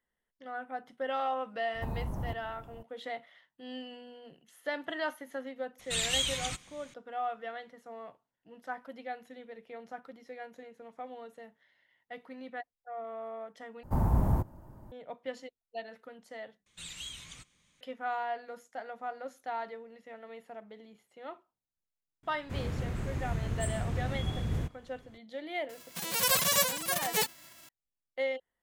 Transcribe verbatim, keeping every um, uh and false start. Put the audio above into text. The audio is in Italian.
No, infatti, però vabbè, me sfera comunque cioè, mhmm, sempre la stessa situazione, non è che lo ascolto, però ovviamente sono un sacco di canzoni perché un sacco di sue canzoni sono famose e quindi penso cioè quindi ho piacere di andare al concer che fa lo sta lo fa allo stadio, quindi secondo me sarà bellissimo. Poi invece in programma è andare ovviamente al concerto di Geolier perché non posso non andare. E